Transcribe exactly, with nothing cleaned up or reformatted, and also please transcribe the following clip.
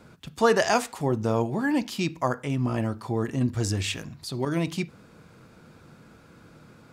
To play the F chord though, we're going to keep our A minor chord in position. So we're going to keep